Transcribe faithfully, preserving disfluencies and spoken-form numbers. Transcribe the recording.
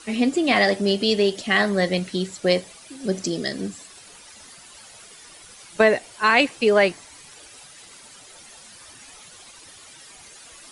are hinting at it, like maybe they can live in peace with with demons. But I feel like